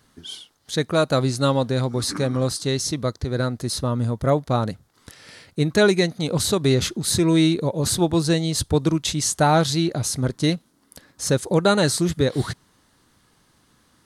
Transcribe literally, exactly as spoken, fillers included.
Překlad a význam od jeho božské milosti A C Bhaktivedanta Swamiho Prabhupády. Inteligentní osoby, jež usilují o osvobození z područí stáří a smrti, se v oddané službě uchylují